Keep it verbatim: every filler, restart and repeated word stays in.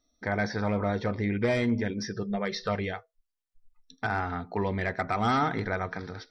gràcies a l'obra de Jordi Bilbeny i a l'Institut Nova Història, Colom era català, i res del que ens